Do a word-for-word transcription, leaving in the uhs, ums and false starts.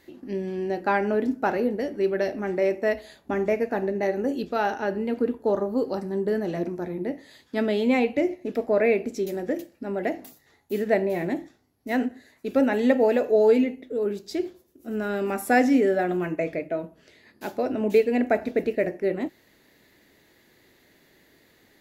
കാണുന്നവരും പറയുന്നുണ്ട് ഇവിടെ മണ്ടയത്തെ മണ്ടയൊക്കെ കണ്ടിട്ടുണ്ടായിരുന്നത് ഇപ്പോൾ അതിനൊക്കെ ഒരു കുറവ് വന്നിട്ടുണ്ട് എന്ന് എല്ലാവരും പറയുന്നുണ്ട്. ഞാൻ മെയിനായിട്ട് ഇപ്പോൾ കുറേ ആയിട്ട് ചെയ്യുന്നത് നമ്മുടെ ഇത് തന്നെയാണ്. ഞാൻ ഇപ്പോൾ നല്ലപോലെ ഓയിൽ ഒഴിച്ച് മസാജ് ചെയ്തതാണ് മണ്ടയൊക്കെ കേട്ടോ. അപ്പോൾ മുടിയൊക്കെ ഇങ്ങനെ പറ്റി പറ്റി കിടക്കുകയാണ്.